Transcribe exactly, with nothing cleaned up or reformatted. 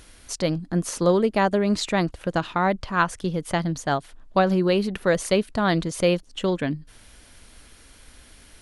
and slowly gathering strength for the hard task he had set himself, while he waited for a safe time to save the children.